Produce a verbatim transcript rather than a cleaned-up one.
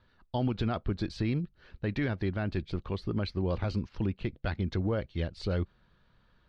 Onwards and upwards, it seemed. They do have the advantage, of course, that most of the world hasn't fully kicked back into work yet, so